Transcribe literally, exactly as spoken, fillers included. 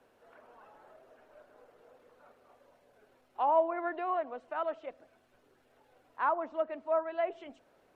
All we were doing was fellowshipping. I was looking for a relationship.